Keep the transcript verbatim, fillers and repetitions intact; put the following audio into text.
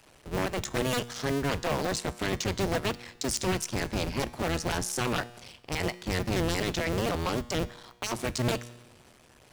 more than twenty-eight hundred dollars for furniture delivered to Stewart's campaign headquarters last summer. And campaign manager Neil Moncton offered to make